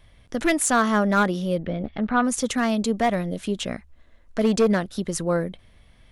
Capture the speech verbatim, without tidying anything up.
The prince saw how naughty he had been and promised to try and do better in the future, but he did not keep his word.